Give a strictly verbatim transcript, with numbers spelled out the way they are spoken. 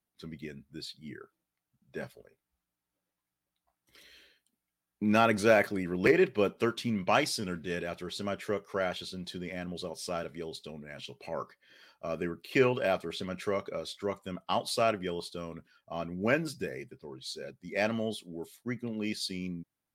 to begin this year. Definitely. Not exactly related, but thirteen bison are dead after a semi-truck crashes into the animals outside of Yellowstone National Park. Uh, they were killed after a semi-truck uh, struck them outside of Yellowstone on Wednesday, the authorities said. The animals were frequently seen